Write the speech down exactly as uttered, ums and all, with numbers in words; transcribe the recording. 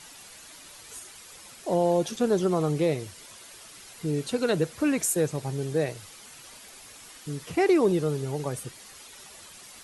어, 추천해 줄 만한 게, 그, 최근에 넷플릭스에서 봤는데, 이 캐리온이라는 영화가 있었,